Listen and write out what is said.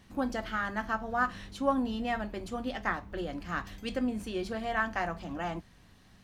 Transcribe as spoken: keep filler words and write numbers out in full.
ควรจะทานนะคะเพราะว่าช่วงนี้เนี่ยมันเป็นช่วงที่อากาศเปลี่ยนค่ะวิตามินซีจะช่วยให้ร่างกายเราแข็งแรง